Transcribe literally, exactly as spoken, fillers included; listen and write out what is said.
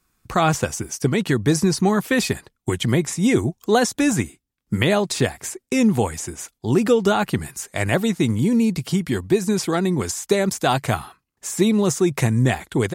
processes to make your business more efficient, which makes you less busy. Mail checks, invoices, legal documents, and everything you need to keep your business running with Stamps dot com. Seamlessly connect with